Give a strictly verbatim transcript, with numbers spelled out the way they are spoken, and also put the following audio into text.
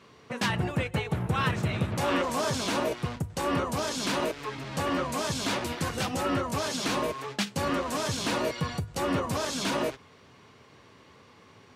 Cause I knew that they was watching. On the run, on the run, on the run, cause I'm on the run, on the run, on the run.